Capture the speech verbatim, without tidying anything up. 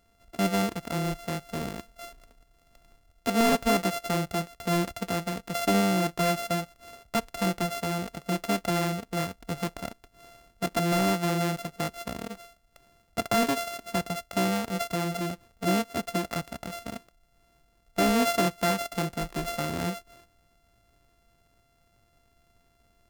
even if only for a few minutes. The Unipod dispensers link together the seemingly backward, up-tempo sound of Nico Brown, rap, and hip-hop with the mellow romance of folk songs. But artists such as Tina and Stanley leave the two effortlessly. They're used to the fast tempo beat genres,